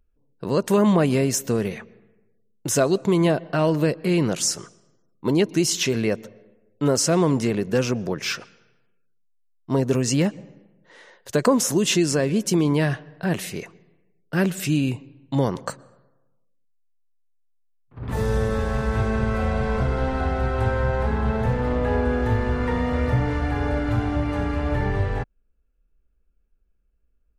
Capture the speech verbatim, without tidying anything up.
Вот вам моя история. Зовут меня Алве Эйнарсон. Мне тысяча лет. На самом деле даже больше. Мы друзья? В таком случае зовите меня Альфи. Альфи Монк.